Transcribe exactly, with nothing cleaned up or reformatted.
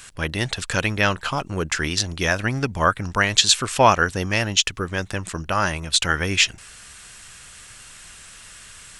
By dint of cutting down cottonwood trees and gathering the bark and branches for fodder, they managed to prevent them from dying of starvation.